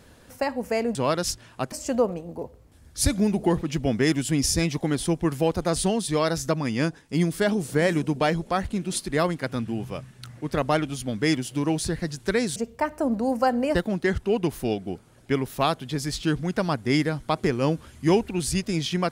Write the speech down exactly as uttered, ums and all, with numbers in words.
Ferro Velho horas até este domingo. Segundo o Corpo de Bombeiros, o incêndio começou por volta das onze horas da manhã em um ferro velho do bairro Parque Industrial, em Catanduva. O trabalho dos bombeiros durou cerca de três horas de Catanduva até conter todo o fogo. Pelo fato de existir muita madeira, papelão e outros itens de material